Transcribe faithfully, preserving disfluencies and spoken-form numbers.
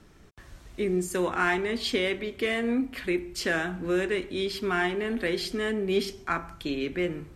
In so einer schäbigen Klitsche würde ich meinen Rechner nicht abgeben.